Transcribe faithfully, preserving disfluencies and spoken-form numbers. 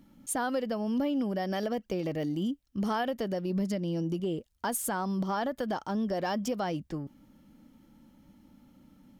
ಸಾವಿರದ ಒಂಬೈನೂರ ನಲವತ್ತೇಳರಲ್ಲಿ ಭಾರತದ ವಿಭಜನೆಯೊಂದಿಗೆ ಅಸ್ಸಾಂ ಭಾರತದ ಅಂಗ ರಾಜ್ಯವಾಯಿತು.